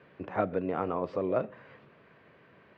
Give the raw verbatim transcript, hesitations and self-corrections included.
انت حابة اني انا اوصل له.